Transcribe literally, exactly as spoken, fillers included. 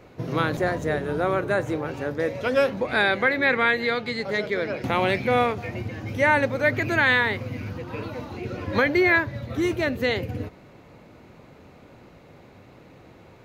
माशा अच्छा जबरदस्त जी माशा बड़ी मेहरबानी जी ओके जी थैंक यू अस्सलाम वालेकुम। क्या हाल है पुत्र किधर आया है मंडी है की कैन से